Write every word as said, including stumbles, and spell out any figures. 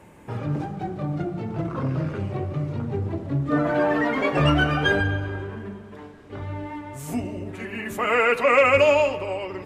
Vous qui faites l'endormi